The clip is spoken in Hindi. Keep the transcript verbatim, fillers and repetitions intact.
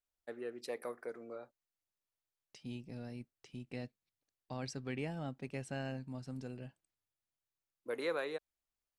अभी अभी चेकआउट करूंगा। ठीक है भाई, ठीक है। और सब बढ़िया? वहाँ पे कैसा मौसम चल रहा है? बढ़िया भाई।